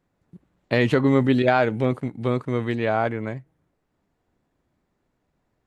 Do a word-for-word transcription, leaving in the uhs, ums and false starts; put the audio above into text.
É, jogo imobiliário, banco, banco imobiliário, né?